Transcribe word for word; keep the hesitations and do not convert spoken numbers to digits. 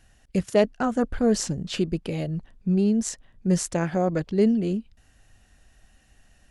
If that other person, she began, means Mister Herbert Linley,